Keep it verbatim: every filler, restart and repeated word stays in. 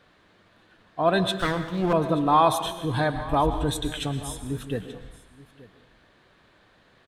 Orange County was the last to have drought restrictions lifted.